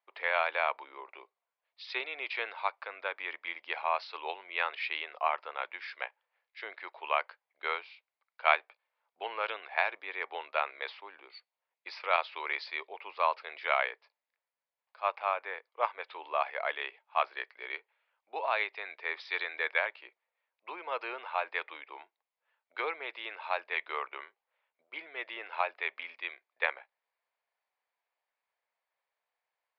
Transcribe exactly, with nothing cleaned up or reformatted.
Teala buyurdu: "Senin için hakkında bir bilgi hasıl olmayan şeyin ardına düşme. Çünkü kulak, göz, kalp, bunların her biri bundan mesuldür." İsra suresi otuz altıncı ayet. Katade rahmetullahi aleyh hazretleri bu ayetin tefsirinde der ki, "Duymadığın halde duydum, görmediğin halde gördüm, bilmediğin halde bildim deme."